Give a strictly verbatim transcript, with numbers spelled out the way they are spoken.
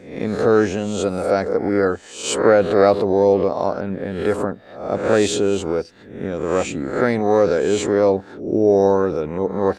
incursions and the fact that we are spread throughout the world in, in different uh, places with, you know, the Russia-Ukraine war, the Israel war, the North